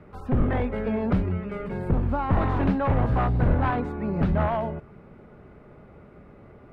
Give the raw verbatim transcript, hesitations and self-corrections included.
to make ends meet, survive. What you know about the lights being off?